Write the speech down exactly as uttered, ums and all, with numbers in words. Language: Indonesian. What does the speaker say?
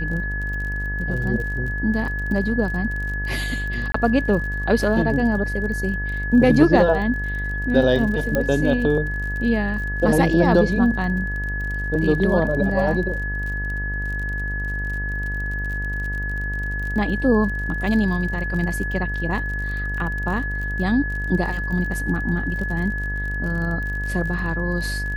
tidur gitu kan? Enggak, enggak juga kan? Apa gitu? Habis olahraga nggak bersih-bersih? Enggak juga kan? Udah lain badannya tuh. Iya, masa iya habis makan tidur enggak? Nah itu makanya nih mau minta rekomendasi kira-kira apa yang nggak ada komunitas emak-emak gitu kan, e, serba harus